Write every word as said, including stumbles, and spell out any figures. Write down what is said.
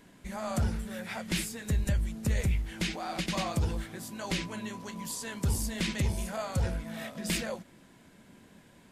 I be sinning every day, why bother? There's no winning when you sin, but sin made me harder. This help